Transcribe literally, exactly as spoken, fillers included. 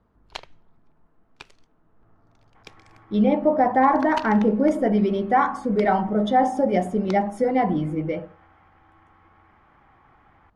In epoca tarda anche questa divinità subirà un processo di assimilazione ad Iside.